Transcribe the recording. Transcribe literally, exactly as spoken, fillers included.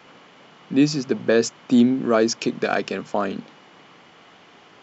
This IS The Best Steamed Rice Cake that I Can Find